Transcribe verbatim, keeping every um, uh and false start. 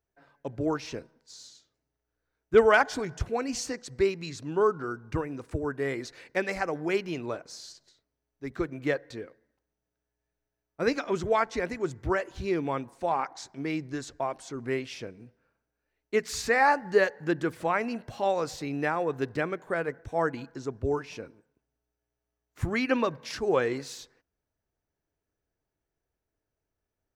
abortions. There were actually twenty-six babies murdered during the four days, and they had a waiting list they couldn't get to. I think I was watching, I think it was Brett Hume on Fox made this observation. It's sad that the defining policy now of the Democratic Party is abortion. Freedom of choice